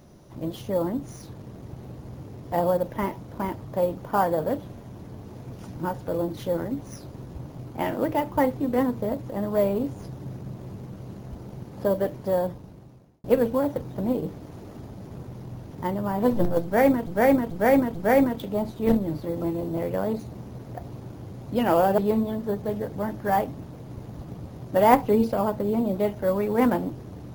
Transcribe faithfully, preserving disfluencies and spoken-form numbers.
insurance, uh, where the plant, plant paid part of it, hospital insurance, and we got quite a few benefits and a raise, so that uh, it was worth it to me. I know my husband was very much, very much, very much, very much against unions. We went in there. He always, you know, other unions that they weren't right. But after he saw what the union did for we women,